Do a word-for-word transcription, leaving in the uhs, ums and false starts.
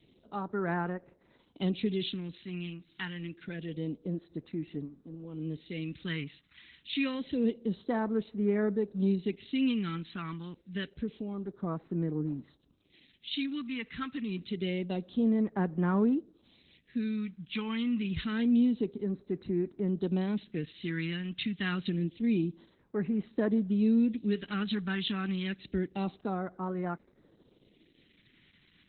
operatic, and traditional singing at an accredited institution in one and the same place. She also established the Arabic Music Singing Ensemble that performed across the Middle East. She will be accompanied today by Kenan Adnawi, who joined the High Music Institute in Damascus, Syria in two thousand three, where he studied the oud with Azerbaijani expert Asghar Aliak.